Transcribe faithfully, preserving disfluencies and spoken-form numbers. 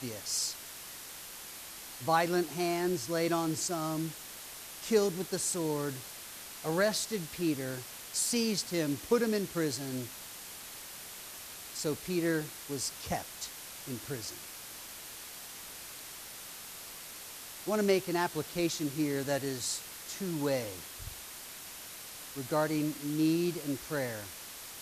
obvious. Violent hands laid on some, killed with the sword, arrested Peter, seized him, put him in prison. So Peter was kept in prison. I want to make an application here that is two-way regarding need and prayer.